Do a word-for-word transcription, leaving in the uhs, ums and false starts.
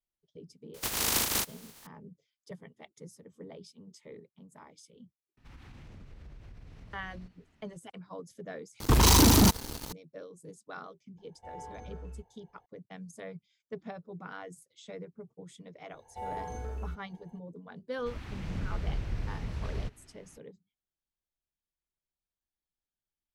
likely to be experiencing um, different factors sort of relating to anxiety. Um, and the same holds for those who pay their bills as well, compared to those who are able to keep up with them. So the purple bars show the proportion of adults who are behind with more than one bill, and how that uh, correlates to sort of